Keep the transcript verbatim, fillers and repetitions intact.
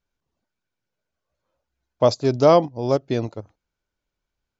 по следам лапенко